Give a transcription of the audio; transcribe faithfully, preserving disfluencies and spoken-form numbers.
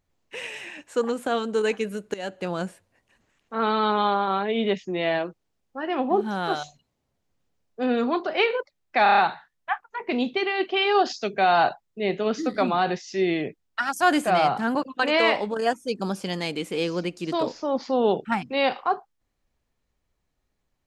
そのサウンドだけずっとやってます。ああ、いいですね。まあでも本当、はうん、本当英語とか、なんとなく似てる形容詞とか、ね、動詞い。うんうん。とかもあるし、あ、そうですね。単語が割とね、覚えやすいかもしれないです。英語できると。そうそうそはい。う。ね、あ